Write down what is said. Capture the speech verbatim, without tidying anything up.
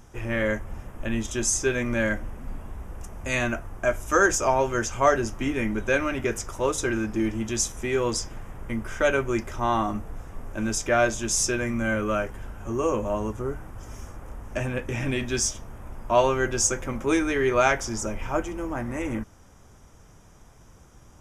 hair, and he's just sitting there. And at first Oliver's heart is beating, but then when he gets closer to the dude, he just feels incredibly calm. And this guy's just sitting there like, hello, Oliver. And and he just, Oliver just like completely relaxes. He's like, how'd you know my name?